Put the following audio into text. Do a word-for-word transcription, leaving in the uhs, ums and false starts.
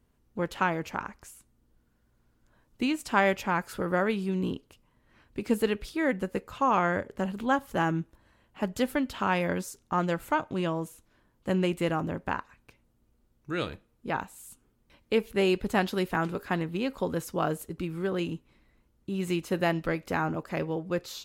were tire tracks. These tire tracks were very unique because it appeared that the car that had left them had different tires on their front wheels than they did on their back. Really? Yes. If they potentially found what kind of vehicle this was, it'd be really easy to then break down, okay, well, which